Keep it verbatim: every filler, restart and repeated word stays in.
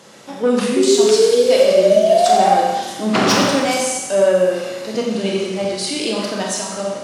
revue scientifique académique sur la mode. Donc je te laisse euh, peut-être nous donner des détails dessus et on te remercie encore.